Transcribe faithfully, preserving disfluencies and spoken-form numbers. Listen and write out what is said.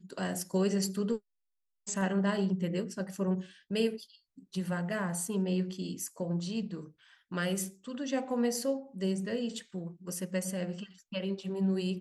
as coisas, tudo começaram daí, entendeu? Só que foram meio que devagar, assim, meio que escondido, mas tudo já começou desde aí, tipo, você percebe que eles querem diminuir